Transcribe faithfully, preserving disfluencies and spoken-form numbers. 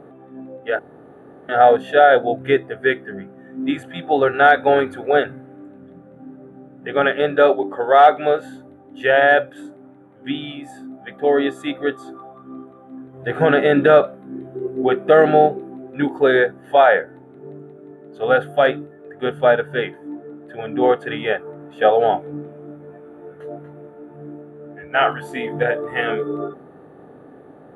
Yeah. Yahushua will get the victory. These people are not going to win. They're going to end up with charagmas, jabs, V's, Victoria's Secrets. They're going to end up with thermal nuclear fire. So let's fight the good fight of faith to endure to the end. Shalom. And not receive that hymn